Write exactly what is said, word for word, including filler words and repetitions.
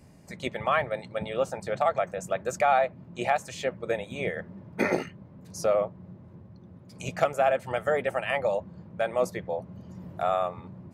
to keep in mind when, when you listen to a talk like this. Like, this guy, he has to ship within a year. So he comes at it from a very different angle than most people. Um,